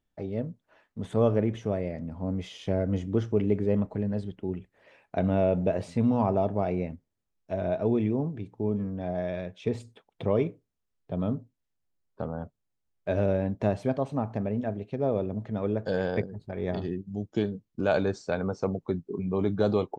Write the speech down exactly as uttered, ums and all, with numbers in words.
ايام. بس هو غريب شويه يعني، هو مش مش بوش بول ليج زي ما كل الناس بتقول. انا بقسمه على اربع ايام. آه، اول يوم بيكون تشيست تراي. تمام. تمام. آه، انت سمعت اصلا على التمارين قبل كده ولا ممكن اقول لك آه فكره سريعه؟ إيه، ممكن لا لسه، يعني مثلا ممكن نقول الجدول